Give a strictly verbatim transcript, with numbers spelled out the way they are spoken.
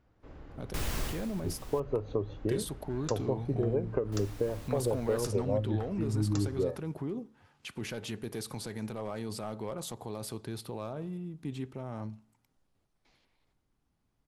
Até pequeno, mas texto curto, umas conversas não muito longas, né, você consegue usar tranquilo. Tipo, o chat G P T você consegue entrar lá e usar agora, só colar seu texto lá e pedir pra...